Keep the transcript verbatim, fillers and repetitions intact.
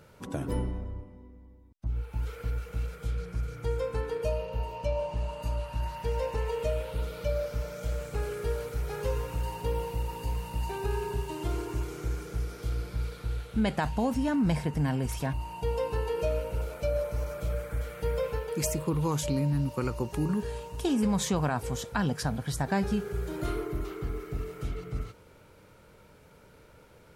Με τα πόδια μέχρι την αλήθεια. Η στιχουργός Λίνα Νικολακοπούλου και η δημοσιογράφος Αλεξάνδρα Χριστακάκη